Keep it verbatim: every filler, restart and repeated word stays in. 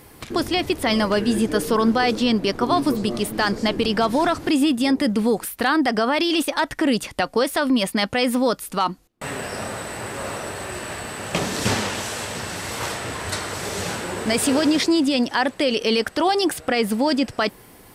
После официального визита Сооронбая Джээнбекова в Узбекистан на переговорах президенты двух стран договорились открыть такое совместное производство. На сегодняшний день Артель Электроникс производит по